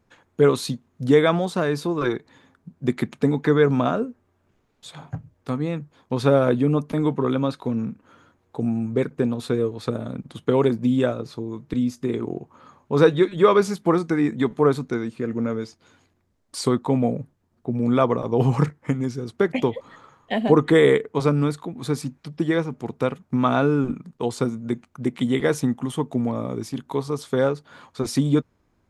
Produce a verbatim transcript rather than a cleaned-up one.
Pero si llegamos a eso de, de que te tengo que ver mal, o sea, está bien. O sea, yo no tengo problemas con, con verte, no sé, o sea, en tus peores días o triste o... O sea, yo, yo a veces por eso te di- yo por eso te dije alguna vez, soy como, como un labrador en ese aspecto. Ajá. Porque, o sea, no es como, o sea, si tú te llegas a portar mal, o sea, de, de que llegas incluso como a decir cosas feas, o sea, sí, yo